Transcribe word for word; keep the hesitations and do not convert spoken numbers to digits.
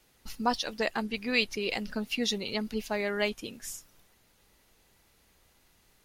of much of the ambiguity and confusion in amplifier ratings.